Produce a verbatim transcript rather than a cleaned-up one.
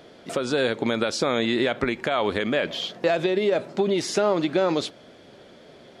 Fazer recomendação e aplicar os remédios? Haveria punição, digamos,